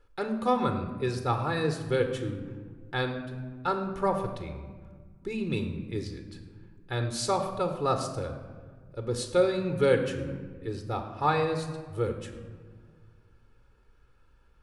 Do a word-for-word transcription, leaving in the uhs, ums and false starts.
Uncommon is the highest virtue, and unprofiting, beaming is it, and soft of lustre, a bestowing virtue is the highest virtue.